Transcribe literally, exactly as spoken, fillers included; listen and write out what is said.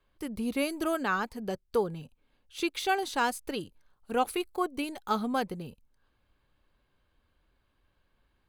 Dhirendranath દત્તોને, શિક્ષણશાસ્ત્રી રફીકુદ્દીન અહમદને.